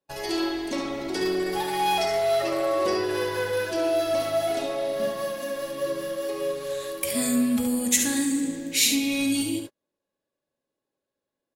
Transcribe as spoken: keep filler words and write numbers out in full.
看不穿是你